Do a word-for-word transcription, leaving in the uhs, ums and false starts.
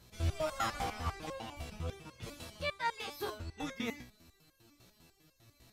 ¿Qué tal eso? Muy bien.